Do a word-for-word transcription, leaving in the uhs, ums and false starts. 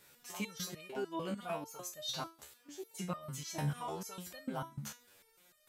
Vier Schläger wollen raus aus der Stadt. Sie bauen sich ein Haus auf dem Land.